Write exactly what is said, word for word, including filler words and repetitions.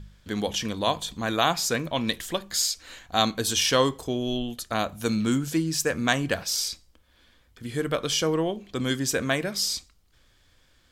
been watching a lot. My last thing on Netflix um, is a show called uh, The Movies That Made Us. Have you heard about this show at all? The Movies That Made Us?